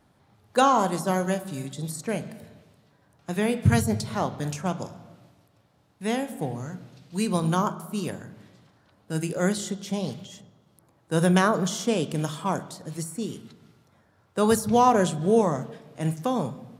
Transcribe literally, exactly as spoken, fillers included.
God is our refuge and strength, a very present help in trouble. Therefore, we will not fear, though the earth should change, though the mountains shake in the heart of the sea, though its waters roar and foam